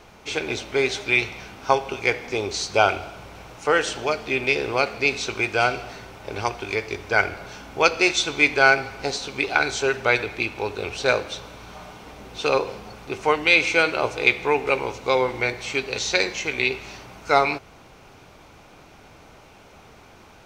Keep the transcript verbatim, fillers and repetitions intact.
Is basically how to get things done. First, what you need, what needs to be done, and how to get it done. What needs to be done has to be answered by the people themselves. So, the formation of a program of government should essentially come